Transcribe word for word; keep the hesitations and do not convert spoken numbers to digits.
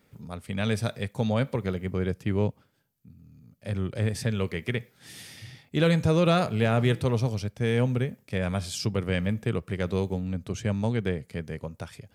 al final es, es como es porque el equipo directivo es, es en lo que cree. Y la orientadora le ha abierto los ojos a este hombre, que además es súper vehemente, lo explica todo con un entusiasmo que te, que te contagia.